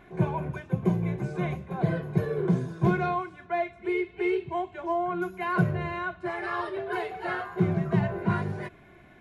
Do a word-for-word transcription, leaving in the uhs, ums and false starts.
Come with the hook and sinker. Put on your brakes, beep, beep. Honk your horn, look out now. Turn on your brakes, now.